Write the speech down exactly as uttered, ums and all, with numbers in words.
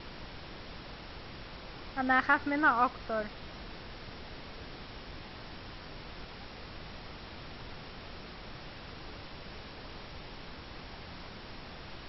انا اخاف منها اكتر.